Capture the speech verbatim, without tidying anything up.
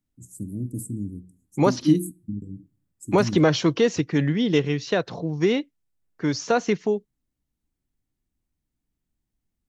C'est vraiment passionnant, ouais. Je Moi, ce qui, t'écoute, mais, euh, c'est Moi, ce qui dingue. m'a choqué, c'est que lui, il ait réussi à trouver que ça, c'est faux.